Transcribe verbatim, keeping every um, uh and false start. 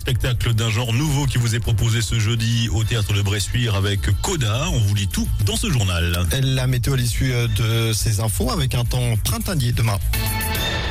Spectacle d'un genre nouveau qui vous est proposé ce jeudi au théâtre de Bressuire avec Coda. On vous lit tout dans ce journal. La météo à l'issue de ces infos avec un temps printanier demain.